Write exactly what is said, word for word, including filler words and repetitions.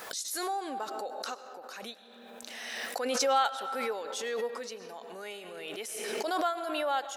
質問箱かっこ仮。こんにちは、職業中国人のムイムイです。この番組は